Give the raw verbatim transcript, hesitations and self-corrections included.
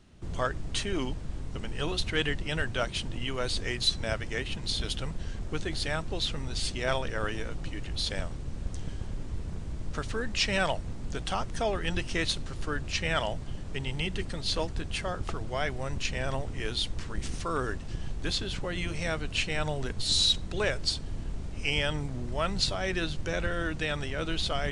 Part two of an illustrated introduction to U S A I D S navigation system with examples from the Seattle area of Puget Sound. Preferred channel. The top color indicates a preferred channel, and you need to consult the chart for why one channel is preferred. This is where you have a channel that splits and one side is better than the other side